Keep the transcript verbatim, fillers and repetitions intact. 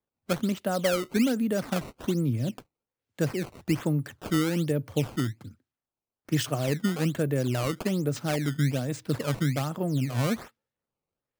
Was mich dabei immer wieder fasziniert, das ist die Funktion der Propheten. Sie schreiben unter der Leitung des Heiligen Geistes Offenbarungen auf,